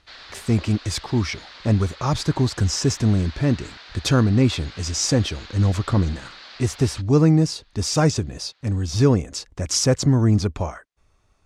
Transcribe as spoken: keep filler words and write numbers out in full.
Thinking is crucial, and with obstacles consistently impending, determination is essential in overcoming them. It's this willingness, decisiveness, and resilience that sets Marines apart.